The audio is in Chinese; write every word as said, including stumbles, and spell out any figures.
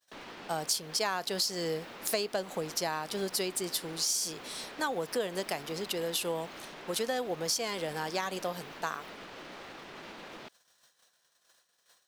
呃请假就是飞奔回家，就是追这出戏。那我个人的感觉是觉得说，我觉得我们现在人啊压力都很大。